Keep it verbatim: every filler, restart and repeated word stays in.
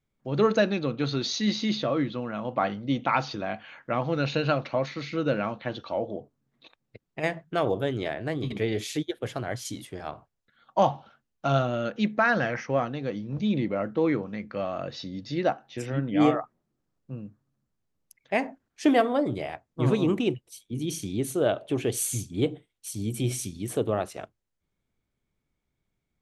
我都是在那种就是淅淅小雨中，然后把营地搭起来，然后呢身上潮湿湿的，然后开始烤火。哎，那我问你，那你嗯。这湿衣服上哪儿洗去啊？哦，呃，一般来说啊，那个营地里边儿都有那个洗衣机的。其洗实你要是，衣机。嗯哎，顺便问你，你说营嗯嗯，地洗衣机洗一次就是洗洗衣机洗一次多少钱？